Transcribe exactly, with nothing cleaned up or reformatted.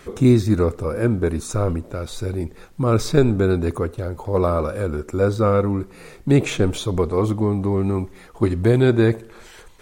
kézirata emberi számítás szerint már Szent Benedek atyánk halála előtt lezárul, mégsem szabad azt gondolnunk, hogy Benedek